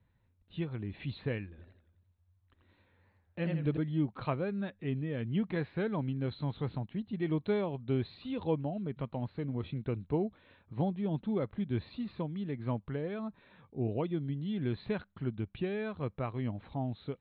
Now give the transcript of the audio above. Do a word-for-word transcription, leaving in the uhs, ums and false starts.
tire les ficelles. M W Craven est né à Newcastle en mille neuf cent soixante-huit. Il est l'auteur de six romans mettant en scène Washington Poe, vendus en tout à plus de six cent mille exemplaires. Au Royaume-Uni, Le Cercle de Pierre, paru en France